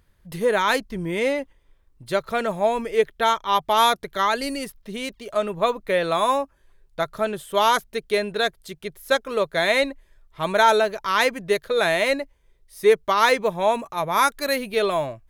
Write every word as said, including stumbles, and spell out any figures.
धेरातिमे जखन हम एकटा आपातकालीन स्थिति अनुभव कयलहुँ तखन स्वास्थ्य केन्द्रक चिकित्सकलोकनि हमरा लग आबि देखलनि से पाबि हम अवाक रहि गेलहुँ।